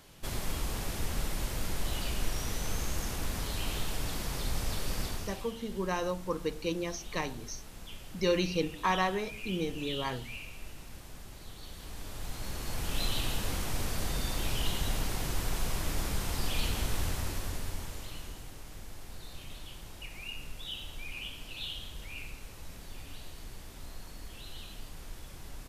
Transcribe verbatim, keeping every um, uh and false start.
Está configurado por pequeñas calles, de origen árabe y medieval.